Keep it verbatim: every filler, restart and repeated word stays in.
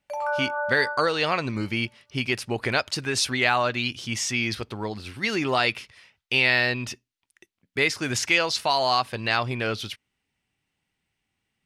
He very early on in the movie, he gets woken up to this reality. He sees what the world is really like, and basically the scales fall off, and now he knows what's